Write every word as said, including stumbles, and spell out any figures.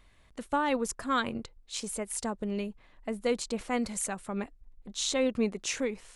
"The fire was kind," she said stubbornly, as though to defend herself from it. "It showed me the truth."